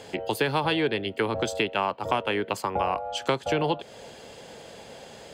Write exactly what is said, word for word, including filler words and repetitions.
個性派俳優で人気を博していた高畑優太さんが宿泊中のホテル